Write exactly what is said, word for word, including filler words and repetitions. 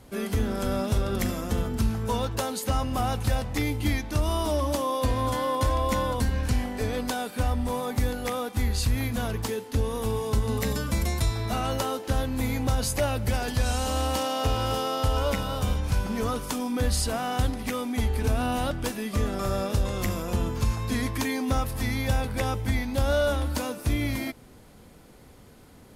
Όταν στα μάτια την κοιτώ, ένα χαμόγελο της είναι αρκετό. Αλλά όταν είμαστε αγκαλιά, νιώθουμε σαν δυο μικρά παιδιά. Τι κρίμα αυτή η αγάπη να χαθεί.